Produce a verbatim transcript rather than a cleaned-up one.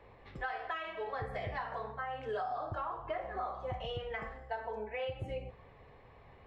Rồi tay của mình sẽ là phần tay lỡ có kết hợp cho em nè, và phần ren xuyên